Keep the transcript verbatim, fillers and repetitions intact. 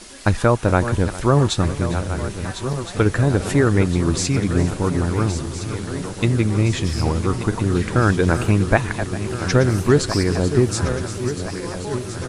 I felt that I could have thrown something at her, but a kind of fear made me receding toward my room. Indignation, however, quickly returned and I came back, treading briskly as I did so.